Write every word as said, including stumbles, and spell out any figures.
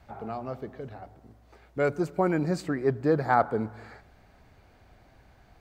I don't know if it could happen. But at this point in history, it did happen.